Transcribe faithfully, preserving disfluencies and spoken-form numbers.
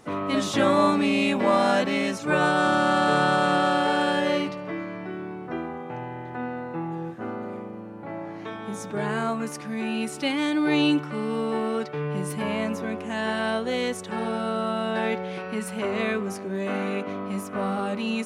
and show me what is right. His brow was creased and wrinkled, his hands were calloused hard, his hair was gray, his body